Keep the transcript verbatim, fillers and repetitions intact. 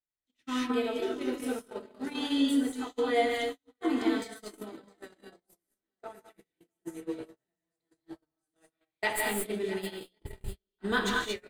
try and get a little bit of sort of what greens in the top left, coming down to sort of more purples, going through the middle. That's then given me a much clearer